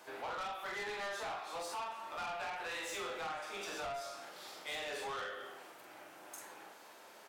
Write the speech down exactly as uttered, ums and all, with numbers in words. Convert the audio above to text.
What about forgiving ourselves? Let's talk about that today and see what God teaches us in His Word.